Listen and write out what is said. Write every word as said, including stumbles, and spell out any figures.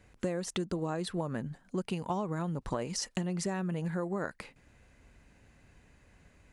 There stood the wise woman, looking all round the place and examining her work.